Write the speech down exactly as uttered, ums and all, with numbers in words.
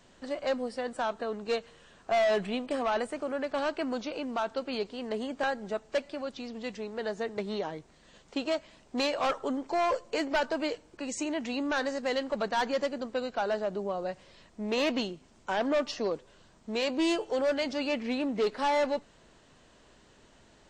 M Hussain साहब थे उनके ड्रीम के हवाले से कि उन्होंने कहा कि मुझे इन बातों पे यकीन नहीं था जब तक कि वो चीज मुझे ड्रीम में नजर नहीं आई। ठीक है ने और उनको इस बातों पे किसी ने ड्रीम में आने से पहले इनको बता दिया था कि तुम पे कोई काला जादू हुआ हुआ है। May B I am not sure, may be उन्होंने जो ये ड्रीम देखा है वो